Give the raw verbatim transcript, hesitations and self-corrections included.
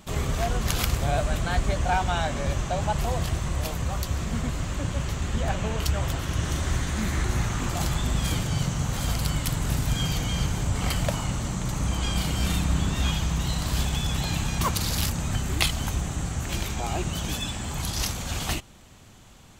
mình nói chuyện drama rồi tao bắt thôi dạ luôn rồi